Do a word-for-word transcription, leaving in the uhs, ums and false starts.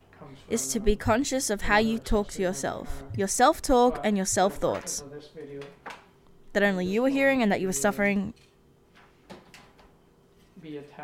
is to be conscious of how you talk to yourself, your self-talk and your self-thoughts, that only you were hearing and that you were suffering